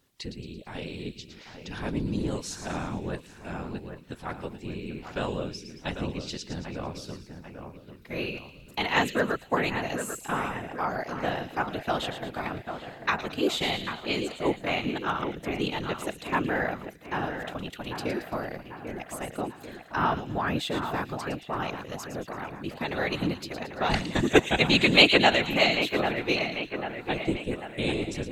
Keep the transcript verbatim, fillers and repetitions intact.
to the I A H, to having meals uh, with, uh, with the faculty fellows. I think it's just going to be awesome. Great. And as we're recording this, um, our the Faculty Fellowship Program application is open um, through the end of September of twenty twenty-two for the next cycle. Um, why should faculty apply for this program? We've kind of already hinted to it, but if you could make another pitch, what would it be? I think it, it's a